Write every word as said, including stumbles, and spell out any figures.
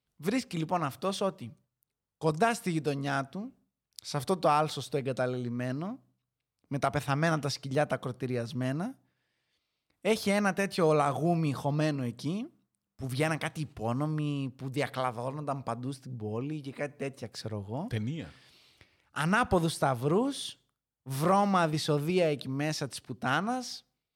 Βρίσκει λοιπόν αυτός ότι κοντά στη γειτονιά του, σε αυτό το άλσος το εγκαταλελειμμένο, με τα πεθαμένα τα σκυλιά τα κροτηριασμένα, έχει ένα τέτοιο λαγούμι χωμένο εκεί, που βγαίναν κάτι υπόνομοι, που διακλαδώνονταν παντού στην πόλη και κάτι τέτοια, ξέρω εγώ. Ταινία. Ανάποδους σταυρούς, βρώμα δυσοδεία εκεί μέσα της πουτάνας,